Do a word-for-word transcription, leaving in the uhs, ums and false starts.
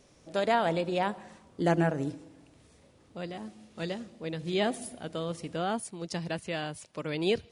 Doctora Valeria Lernardi. Hola, hola, buenos días a todos y todas. Muchas gracias por venir.